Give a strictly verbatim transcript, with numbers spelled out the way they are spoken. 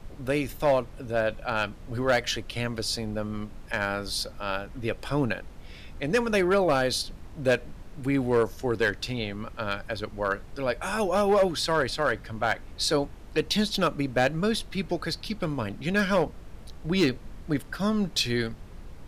they thought that uh, we were actually canvassing them as uh, the opponent. And then when they realized that we were for their team, uh, as it were, they're like, oh, oh, oh, sorry, sorry, come back. So it tends to not be bad. Most people, because keep in mind, you know how we, we've come to